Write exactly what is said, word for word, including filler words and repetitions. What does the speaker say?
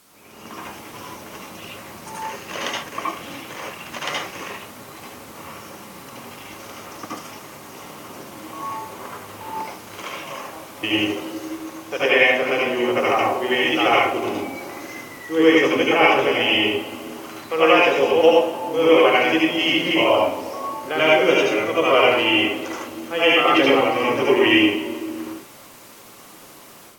แสดงกตัญญูกตเวทิตาคุณด้วยสมเด็จพระราชินีพระราชสมภพเมื่อวันอาทิตย์ที่ที่ก่อนและเพื่อเฉลิมพระบารมีให้จังหวัดนนทบุรี